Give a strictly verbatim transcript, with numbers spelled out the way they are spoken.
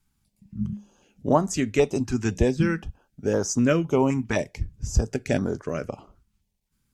"Once you get into the desert, there's no going back," said the camel driver.